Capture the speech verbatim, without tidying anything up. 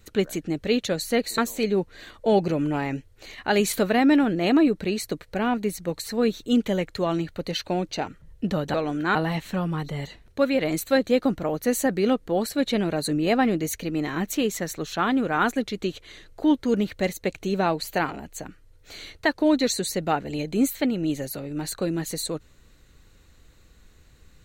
Eksplicitne priče o seksu i nasilju ogromno je, ali istovremeno nemaju pristup pravdi zbog svojih intelektualnih poteškoća. Dodala je Fromader. Povjerenstvo je tijekom procesa bilo posvećeno razumijevanju diskriminacije i saslušanju različitih kulturnih perspektiva Australaca. Također su se bavili jedinstvenim izazovima s kojima se suočavaju